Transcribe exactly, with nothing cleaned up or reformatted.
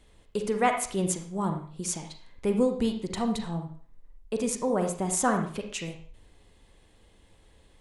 "If the Redskins have won," he said, "they will beat the Tom-Tom. It is always their sign of victory."